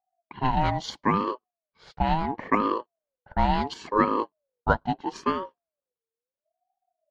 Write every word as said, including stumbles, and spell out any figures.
Hand spray, stand free, clean through. What did you say?